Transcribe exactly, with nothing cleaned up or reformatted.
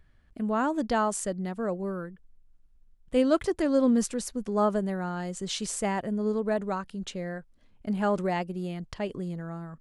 And while the dolls said never a word, they looked at their little mistress with love in their eyes as she sat in the little red rocking chair and held Raggedy Ann tightly in her arm.